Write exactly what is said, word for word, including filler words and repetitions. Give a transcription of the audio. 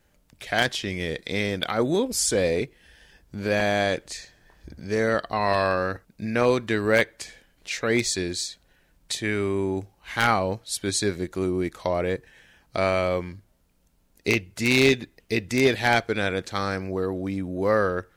catching it. And I will say that there are no direct traces to how specifically we caught it. Um, it did, it did happen at a time where we were